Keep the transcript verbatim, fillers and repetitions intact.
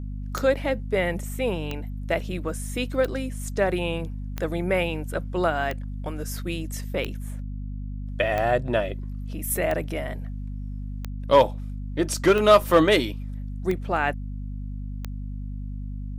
could have been seen that he was secretly studying the remains of blood on the Swede's face. "Bad night," he said again. "Oh, it's good enough for me," replied